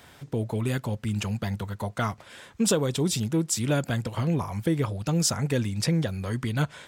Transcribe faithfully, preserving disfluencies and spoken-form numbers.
報告呢一個變種病毒嘅國家。咁世衛早前亦都指咧，病毒喺南非嘅豪登省嘅年青人裏邊咧，